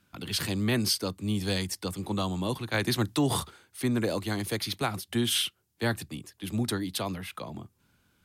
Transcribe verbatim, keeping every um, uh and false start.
Nou, er is geen mens dat niet weet dat een condoom een mogelijkheid is, maar toch vinden er elk jaar infecties plaats. Dus werkt het niet. Dus moet er iets anders komen.